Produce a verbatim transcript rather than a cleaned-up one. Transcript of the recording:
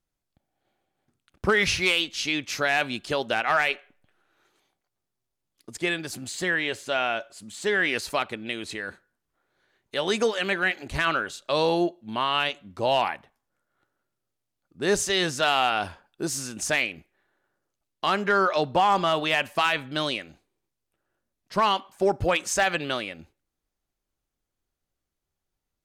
Appreciate you, Trev. You killed that. All right. Let's get into some serious, uh, some serious fucking news here. Illegal immigrant encounters. Oh my God. This is, uh, this is insane. Under Obama, we had five million. Trump, four point seven million.